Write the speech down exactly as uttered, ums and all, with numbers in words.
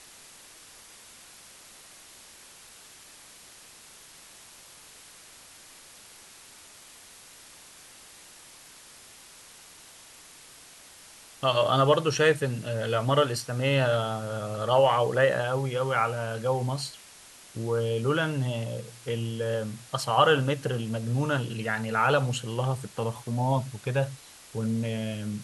اه انا برضو شايف ان آه، العمارة الإسلامية آه، روعة ولايقة قوي قوي على جو مصر. ولولا ان ال- اسعار المتر المجنونة اللي يعني العالم وصل لها في التضخمات وكده، وان